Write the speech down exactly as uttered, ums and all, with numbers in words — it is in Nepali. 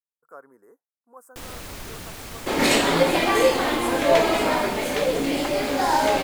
कर्मीले मसँग